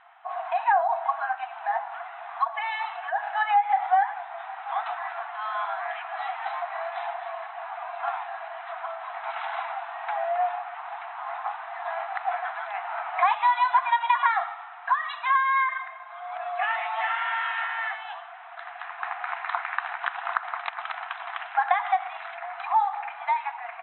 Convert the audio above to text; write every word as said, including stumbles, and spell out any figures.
私たち日本福祉大学